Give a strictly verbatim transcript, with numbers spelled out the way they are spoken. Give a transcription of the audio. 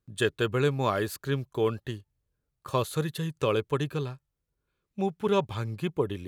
ଯେତେବେଳେ ମୋ ଆଇସ୍କ୍ରିମ୍ କୋନ୍‌ଟି ଖସରି ଯାଇ ତଳେ ପଡ଼ିଗଲା, ମୁଁ ପୂରା ଭାଙ୍ଗିପଡ଼ିଲି।